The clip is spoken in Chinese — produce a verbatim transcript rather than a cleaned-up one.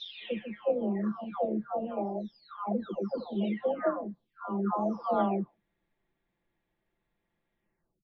就是去年它会分为好几个不同的阶段，嗯，包括